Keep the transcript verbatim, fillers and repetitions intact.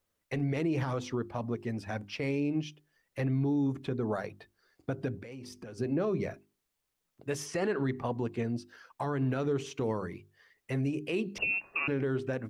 and many House Republicans have changed and moved to the right, but the base doesn't know yet. The Senate Republicans are another story, and the eighteen senators that